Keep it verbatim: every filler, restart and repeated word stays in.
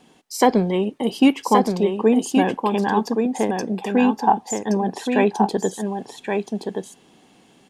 Suddenly, a huge quantity Suddenly, of green smoke came out of the pit in three puffs and went straight into the and went straight into the